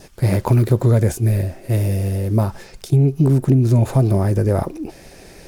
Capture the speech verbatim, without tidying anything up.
えー、この曲がですね、えー、まあキングクリムゾンファンの間では